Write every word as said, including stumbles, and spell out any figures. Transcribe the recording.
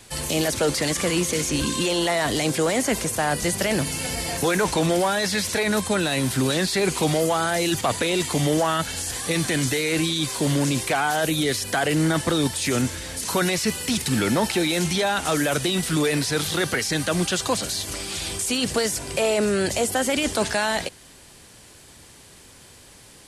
en las producciones que dices y, y en la, la influencer que está de estreno. Bueno, ¿cómo va ese estreno con la influencer? ¿Cómo va el papel? ¿Cómo va entender y comunicar y estar en una producción con ese título, ¿no? Que hoy en día hablar de influencers representa muchas cosas. Sí, pues eh, esta serie toca